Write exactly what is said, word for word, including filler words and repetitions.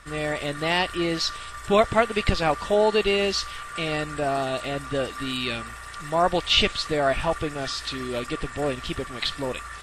there, and that is partly because of how cold it is, and uh, and the the um, marble chips there are helping us to uh, get the boiling and keep it from exploding.